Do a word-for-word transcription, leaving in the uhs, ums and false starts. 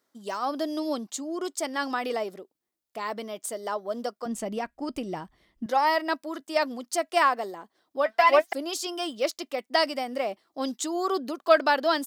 ಯಾವ್ದನ್ನೂ ಒಂಚೂರೂ ಚೆನ್ನಾಗ್ ಮಾಡಿಲ್ಲ ಇವ್ರು. ಕ್ಯಾಬಿನೆಟ್ಸೆಲ್ಲ ಒಂದಕ್ಕೊಂದ್ ಸರ್ಯಾಗ್ ಕೂತಿಲ್ಲ, ಡ್ರಾಯರ್‌ನ ಪೂರ್ತಿಯಾಗ್ ಮುಚ್ಚಕ್ಕೇ ಆಗಲ್ಲ. ಒಟ್ಟಾರೆ ಫಿನಿಷಿಂಗೇ ಎಷ್ಟ್ ಕೆಟ್ದಾಗಿದೆ ಅಂದ್ರೆ ಒಂಚೂರೂ ದುಡ್ಡ್ ಕೊಡ್ಬಾರ್ದು ಅನ್ಸ್ತಿದೆ.